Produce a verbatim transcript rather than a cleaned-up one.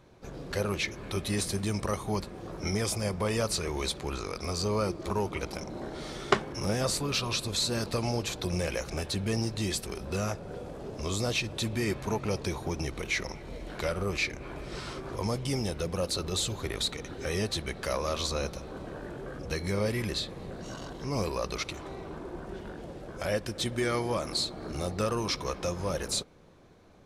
Короче, тут есть один проход. Местные боятся его использовать, называют проклятым. Но я слышал, что вся эта муть в туннелях на тебя не действует, да? Ну, значит, тебе и проклятый ход нипочем. Короче, помоги мне добраться до Сухаревской, а я тебе калаш за это. Договорились? Ну и ладушки. А это тебе аванс. На дорожку отоварится.